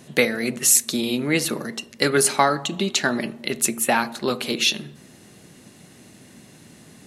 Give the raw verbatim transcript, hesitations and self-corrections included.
buried the skiing resort, it was hard to determine its exact location.